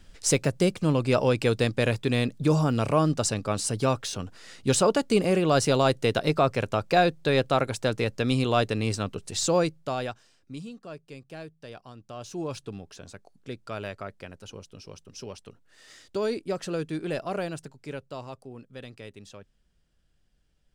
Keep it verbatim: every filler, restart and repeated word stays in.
sekä teknologiaoikeuteen perehtyneen Johanna Rantasen kanssa jakson, jossa otettiin erilaisia laitteita ekaa kertaa käyttöön ja tarkasteltiin, että mihin laite niin sanotusti soittaa ja mihin kaikkeen käyttäjä antaa suostumuksensa, kun klikkailee kaikkeen, että suostun, suostun, suostun. Toi jakso löytyy Yle Areenasta, kun kirjoittaa hakuun Vedenkeitin soittaa.